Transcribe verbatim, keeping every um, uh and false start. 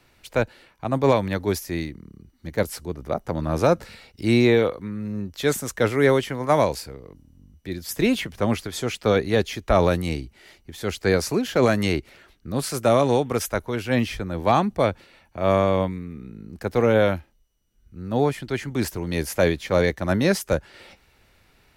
что она была у меня гостьей, мне кажется, года два тому назад. И, честно скажу, я очень волновался перед встречей, потому что все, что я читал о ней, и все, что я слышал о ней, ну, создавало образ такой женщины-вампа, э, которая, ну, в общем-то, очень быстро умеет ставить человека на место.